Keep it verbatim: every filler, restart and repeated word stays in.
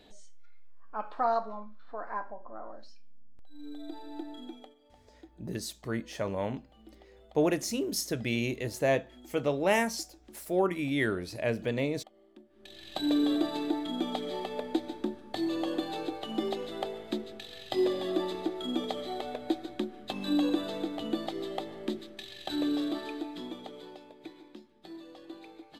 a problem for apple growers. This Brit Shalom. But what it seems to be is that for the last forty years, as B'nai